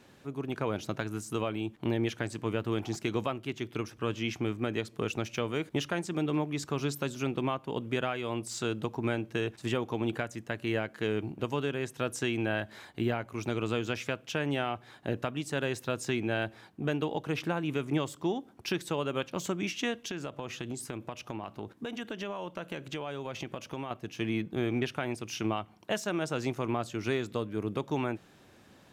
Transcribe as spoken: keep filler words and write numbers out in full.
Górnika Łęczna, tak zdecydowali mieszkańcy powiatu łęczyńskiego w ankiecie, którą przeprowadziliśmy w mediach społecznościowych. Mieszkańcy będą mogli skorzystać z urzędomatu, odbierając dokumenty z Wydziału Komunikacji, takie jak dowody rejestracyjne, jak różnego rodzaju zaświadczenia, tablice rejestracyjne. Będą określali we wniosku, czy chcą odebrać osobiście, czy za pośrednictwem paczkomatu. Będzie to działało tak, jak działają właśnie paczkomaty, czyli mieszkaniec otrzyma es em es a z informacją, że jest do odbioru dokument.